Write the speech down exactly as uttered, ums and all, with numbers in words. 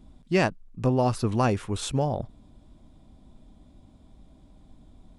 Yet the loss of life was small.